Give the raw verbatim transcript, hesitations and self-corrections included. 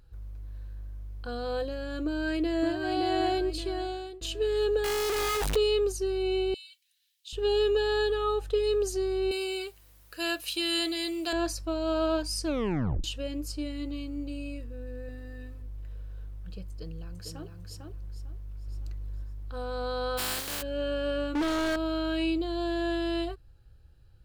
Alle meine Entchen schwimmen auf dem See, schwimmen auf dem See, Köpfchen in das Wasser, Schwänzchen in die Höhe. Und jetzt in langsam, in langsam. Alle meine